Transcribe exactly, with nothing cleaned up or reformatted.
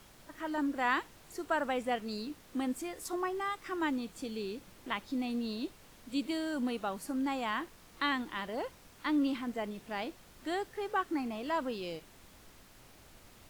खालामग्रा सुपारभाइजारनि मोनसे समायना खामानि थिलि लाखिनायनि दिदोमै बावसोमनाया आं आरो आंनि हान्जानिफ्राय गोख्रै बाख्नायनाय लाबोयो।